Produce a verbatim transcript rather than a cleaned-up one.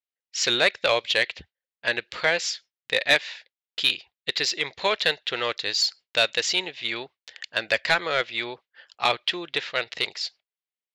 Select the object and press the F key. It is important to notice that the scene view and the camera view are two different things.